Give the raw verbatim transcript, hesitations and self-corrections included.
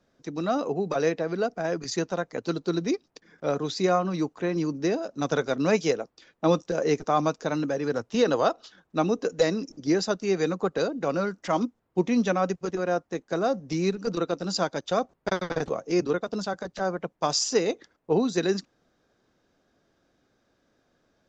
තිබුණා ඔහු බලයට ඇවිල්ලා පැය විසිහතරක් ඇතුළතදී රුසියානු යුක්‍රේන යුද්ධය නතර කරනවායි කියලා. නමුත් ඒක තාමත් කරන්න බැරි වෙලා තියෙනවා. නමුත් දැන් ගිය සතියේ වෙනකොට ඩොනල්ඩ් ට්‍රම්ප් පුටින් ජනාධිපතිවරයාත් එක්කලා දීර්ඝ දුරකථන සාකච්ඡාවක් පැවැත්වුවා. ඒ දුරකථන සාකච්ඡාවට පස්සේ ඔහු සෙලෙන්ස්කී